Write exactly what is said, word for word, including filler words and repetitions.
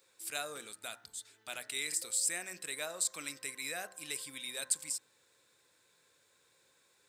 cifrado de los datos, para que estos sean entregados con la integridad y legibilidad suficiente.